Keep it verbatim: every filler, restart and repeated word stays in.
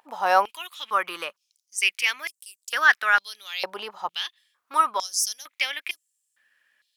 ভয়ংকৰ খবৰ দিলে যেতিয়া মই কেতিয়াও আঁতৰাব নোৱাৰে বুলি ভবা মোৰ বছজনক তেওঁলোকে